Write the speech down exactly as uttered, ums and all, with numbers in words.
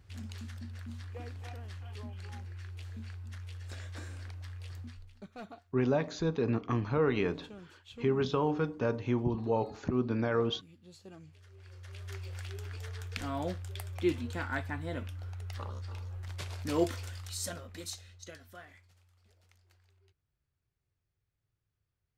Relaxed and unhurried, he resolved that he would walk through the narrow... Just hit him. No. Dude, you can't, I can't hit him. Nope. You son of a bitch. Start a fire.